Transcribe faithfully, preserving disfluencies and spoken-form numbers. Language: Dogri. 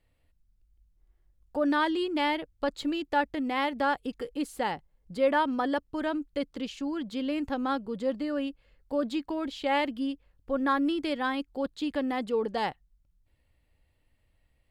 कोनाली नैह्‌र पच्छमी तट नैह्‌र दा इक हिस्सा ऐ जेह्‌ड़ा मलप्पुरम ते त्रिशूर जि'लें थमां गुजरदे होई कोझिकोड शैह्‌र गी पोन्नानी दे राहें कोच्चि कन्नै जोड़दा ऐ।